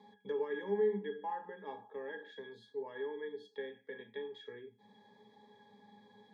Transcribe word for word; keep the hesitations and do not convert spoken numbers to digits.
The Wyoming Department of Corrections, Wyoming State Penitentiary,